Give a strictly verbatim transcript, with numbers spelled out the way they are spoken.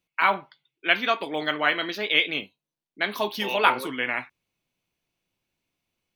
เอ้าแล้วที่เราตกลงกันไว้มันไม่ใช่เอ๊ะนี่นั้นเขาคิวเขาหลังสุดเลยนะ